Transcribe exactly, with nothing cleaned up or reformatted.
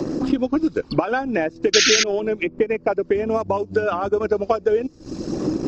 මොකටද බලන්න ඇස් දෙක තියෙන ඕන එක්කෙනෙක් අද පේනවා බෞද්ධ ආගමට මොකද්ද වෙන්නේ